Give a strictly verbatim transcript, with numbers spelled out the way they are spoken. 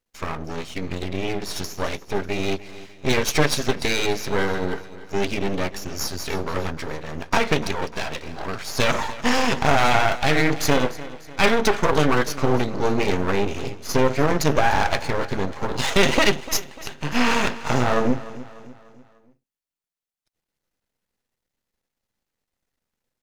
from the humidity. It's just like there'd be, you know, stretches of days where the heat index is just over one hundred, and I couldn't deal with that anymore. So uh, I moved to I moved to Portland where it's cold and gloomy and rainy. So if you're into that, I can recommend Portland. um,